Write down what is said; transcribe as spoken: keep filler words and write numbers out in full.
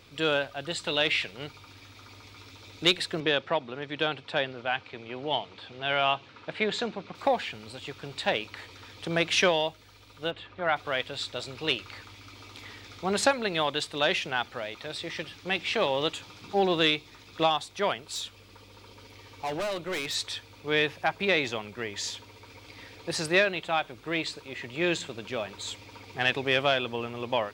do a, a distillation, leaks can be a problem if you don't attain the vacuum you want. And there are a few simple precautions that you can take to make sure that your apparatus doesn't leak. When assembling your distillation apparatus, you should make sure that all of the glass joints are well greased with apiazon grease. This is the only type of grease that you should use for the joints, and it'll be available in the laboratory.